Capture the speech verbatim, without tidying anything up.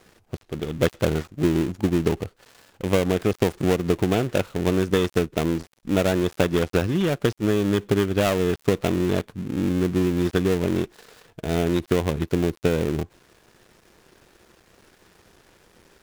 господи, от бачите, в Google Доках, в Microsoft Word документах, вони, здається, там на ранній стадії взагалі якось не, не перевіряли, що там, як не були ні ізольовані, нічого, і тому це, ну,